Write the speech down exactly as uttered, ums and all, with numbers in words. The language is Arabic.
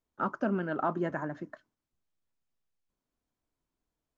اكتر من الابيض على فكرة.